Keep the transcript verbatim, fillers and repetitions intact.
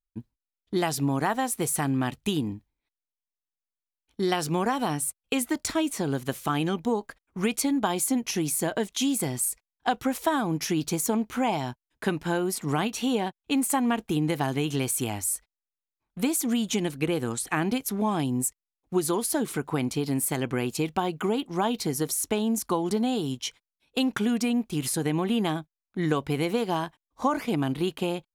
Las Moradas de San Martín. Las Moradas is the title of the final book written by Saint Teresa of Jesus, a profound treatise on prayer composed right here in San Martín de Valdeiglesias. This region of Gredos and its wines was also frequented and celebrated by great writers of Spain's Golden Age, including Tirso de Molina, Lope de Vega, Jorge Manrique,